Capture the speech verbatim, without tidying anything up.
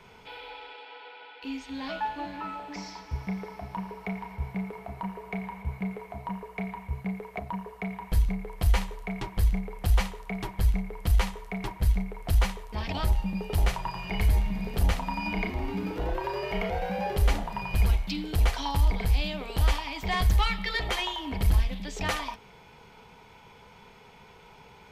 is Lightworks. What do you call a pair of eyes that sparkle and gleam in the light of the sky?